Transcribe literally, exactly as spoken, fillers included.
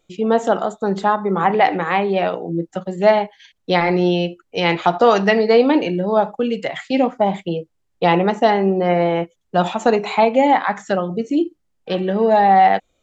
في مثل اصلا شعبي معلق معايا ومتخذاه، يعني يعني حطاه قدامي دايما، اللي هو كل تأخير وفيها خير. يعني مثلا آه، لو حصلت حاجة عكس رغبتي، اللي هو